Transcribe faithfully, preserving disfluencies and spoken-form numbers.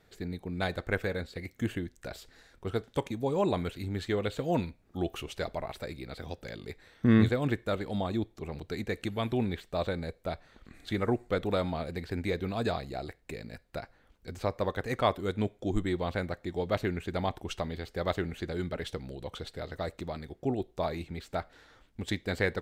niin kuin näitä preferenssejäkin kysyttäisiin. Koska toki voi olla myös ihmisiä, joille se on luksusta ja parasta ikinä se hotelli. Hmm. Niin se on sitten täysin oma juttunsa, mutta itsekin vaan tunnistaa sen, että siinä rupeaa tulemaan etenkin sen tietyn ajan jälkeen, että, että saattaa vaikka, että ekat yöt nukkuu hyvin vaan sen takia, kun on väsynyt sitä matkustamisesta ja väsynyt sitä ympäristön muutoksesta, ja se kaikki vaan niin kuin kuluttaa ihmistä. Mutta sitten se, että